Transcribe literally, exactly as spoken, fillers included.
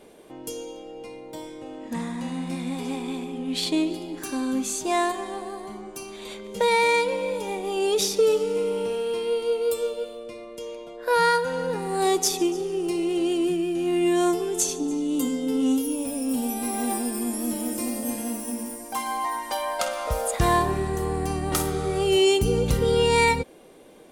来时好像飞絮，啊去如期烟，彩云天。